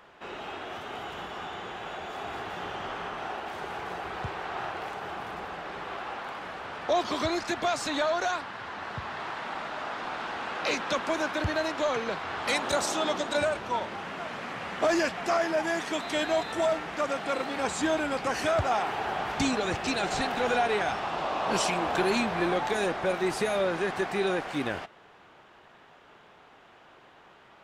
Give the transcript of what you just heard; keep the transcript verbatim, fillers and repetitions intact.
Ojo con este pase y ahora... esto puede terminar en gol. Entra solo contra el arco. Ahí está y le dejo que no cuenta determinación en la tajada. Tiro de esquina al centro del área. Es increíble lo que ha desperdiciado desde este tiro de esquina.